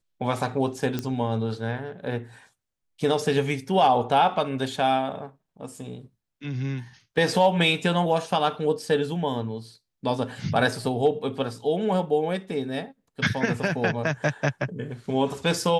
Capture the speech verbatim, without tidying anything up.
conversar com outros seres humanos, né? É, que não seja virtual, tá? Pra não deixar assim. Uhum. Pessoalmente, eu não gosto de falar com outros seres humanos. Nossa, parece que eu sou um robô, eu pareço ou um robô ou um E T, né? Porque eu tô falando dessa forma. Com outras pessoas.